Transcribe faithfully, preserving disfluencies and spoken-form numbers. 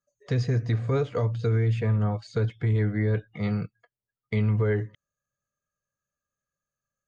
This is the first observation of such behavior in invertebrates.